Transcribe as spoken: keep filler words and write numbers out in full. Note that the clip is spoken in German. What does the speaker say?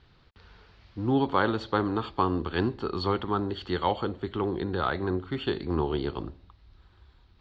Nur weil es beim Nachbarn brennt, sollte man nicht die Rauchentwicklung in der eigenen Küche ignorieren.